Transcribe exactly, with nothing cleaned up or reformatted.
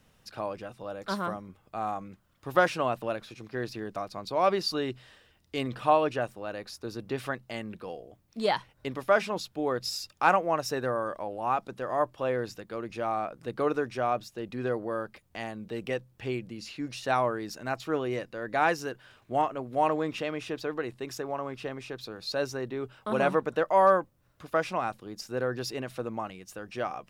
college athletics uh-huh. from um, professional athletics, which I'm curious to hear your thoughts on. So obviously, in college athletics, there's a different end goal. Yeah. In professional sports, I don't want to say there are a lot, but there are players that go to job, that go to their jobs, they do their work, and they get paid these huge salaries, and that's really it. There are guys that want to want to win championships. Everybody thinks they want to win championships or says they do, uh-huh. whatever. But there are professional athletes that are just in it for the money. It's their job.